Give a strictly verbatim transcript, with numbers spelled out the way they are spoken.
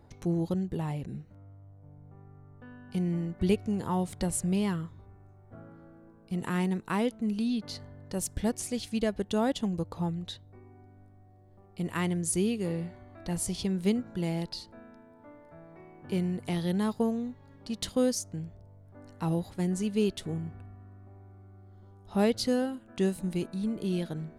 Spuren bleiben. In Blicken auf das Meer, in einem alten Lied, das plötzlich wieder Bedeutung bekommt, in einem Segel, das sich im Wind bläht, in Erinnerungen, die trösten, auch wenn sie wehtun. Heute dürfen wir ihn ehren.